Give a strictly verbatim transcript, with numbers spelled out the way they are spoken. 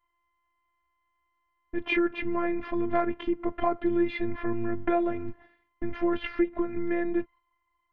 The Church, mindful of how to keep a population from rebelling, enforced frequent mandatory